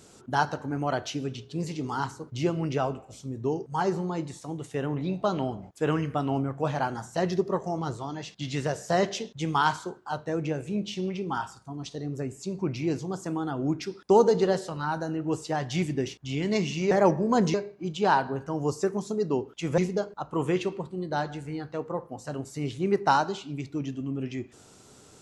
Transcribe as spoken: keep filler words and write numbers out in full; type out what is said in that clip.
Data comemorativa de quinze de março, Dia Mundial do Consumidor, mais uma edição do Feirão Limpa Nome. O Feirão Limpa Nome ocorrerá na sede do Procon Amazonas de dezessete de março até o dia vinte e um de março. Então nós teremos aí cinco dias, uma semana útil, toda direcionada a negociar dívidas de energia, ter alguma dia e de água. Então você, consumidor, tiver dívida, aproveite a oportunidade e venha até o Procon. Serão senhas limitadas em virtude do número de